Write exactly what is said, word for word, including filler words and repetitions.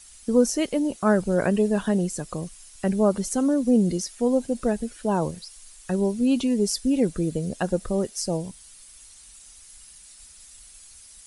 We will sit in the arbor under the honeysuckle, and while the summer wind is full of the breath of flowers, I will read you the sweeter breathing of a poet's soul.